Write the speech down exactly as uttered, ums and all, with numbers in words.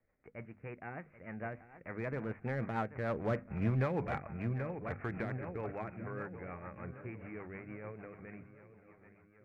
to educate us and thus every other listener about uh, what you know about. You know. I've heard Doctor Bill Wattenberg uh, on K G O Radio. Know many.